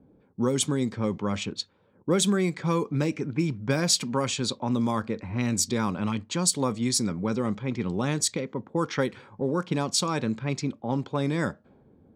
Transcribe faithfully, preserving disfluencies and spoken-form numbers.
Rosemary and Co. brushes. Rosemary and Co. make the best brushes on the market, hands down, and I just love using them, whether I'm painting a landscape, a portrait, or working outside and painting on plein air.